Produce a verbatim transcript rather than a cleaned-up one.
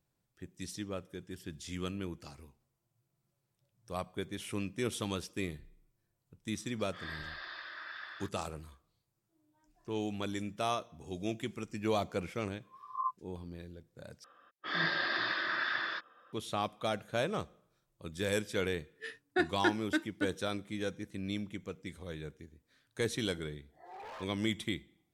फिर तीसरी बात कहती है इसे जीवन में उतारो। तो आप कहते हैं सुनते और समझते हैं, तीसरी बात नहीं है उतारना। तो मलिनता भोगों के प्रति जो आकर्षण है वो हमें लगता है को सांप काट खाए ना और जहर चढ़े तो गांव में उसकी पहचान की जाती थी, नीम की पत्ती खवाई जाती थी। कैसी लग रही? होगा मीठी।